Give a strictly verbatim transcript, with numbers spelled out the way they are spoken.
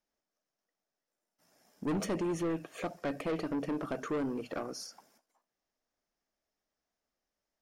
Winterdiesel flockt bei kälteren Temperaturen nicht aus.